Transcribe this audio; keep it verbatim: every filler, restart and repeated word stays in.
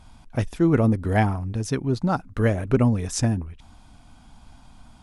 I threw it on the ground, as it was not bread, but only a sandwich.